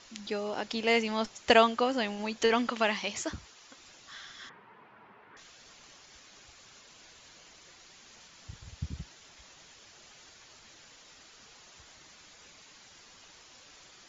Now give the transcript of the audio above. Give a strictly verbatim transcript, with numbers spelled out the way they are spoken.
Yo aquí le decimos tronco, soy muy tronco para eso.